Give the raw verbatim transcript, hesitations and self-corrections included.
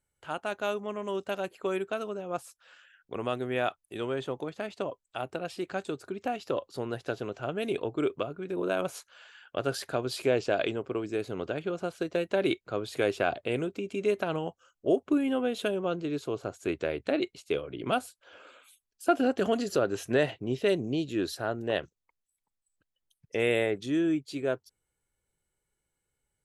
戦う者の歌が聞こえるかでございます。この番組は、イノベーションを起こしたい人、新しい価値を作りたい人、そんな人たちのために送る番組でございます。私、株式会社イノプロビゼーションの代表をさせていただいたり、株式会社 エヌティーティー データのオープンイノベーションエヴァンジェリストをさせていただいたりしております。さてさて、本日はですね、にせんにじゅうさんねん、えー、じゅういちがつ